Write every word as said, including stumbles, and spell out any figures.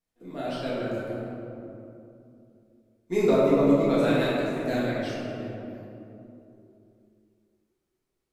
Más területeken. Mindaddig, amíg igazán nem kezdik el megismerni.